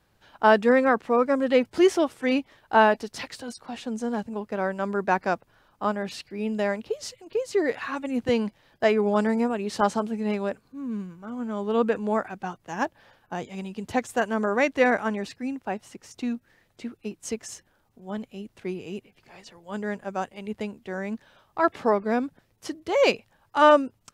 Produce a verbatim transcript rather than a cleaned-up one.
uh, during our program today. Please feel free uh, to text those questions in. I think we'll get our number back up on our screen there. In case, in case you have anything that you're wondering about, you saw something today and went, hmm, I want to know a little bit more about that. Uh, and you can text that number right there on your screen, five six two, two eight six, one eight three eight, if you guys are wondering about anything during our program today. Um,